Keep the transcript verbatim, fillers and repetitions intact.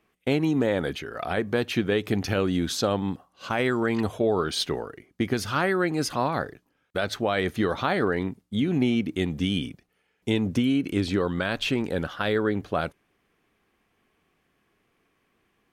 any manager, I bet you they can tell you some hiring horror story, because hiring is hard. That's why if you're hiring, you need Indeed. Indeed is your matching and hiring platform.